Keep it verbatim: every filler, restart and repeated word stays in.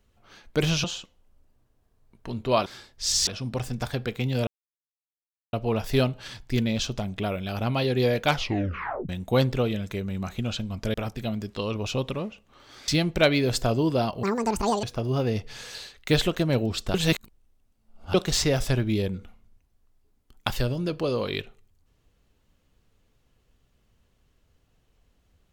Pero eso es puntual. Si es un porcentaje pequeño de la población, tiene eso tan claro. En la gran mayoría de casos me encuentro, y en el que me imagino os encontráis prácticamente todos vosotros, siempre ha habido esta duda, esta duda de ¿qué es lo que me gusta? ¿Qué es lo que sé hacer bien? ¿Hacia dónde puedo ir?